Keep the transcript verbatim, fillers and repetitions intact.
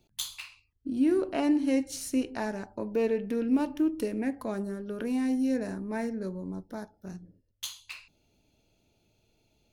U N H C R obedo dul matute me konyo luring ayela ma i lobo mapatpat.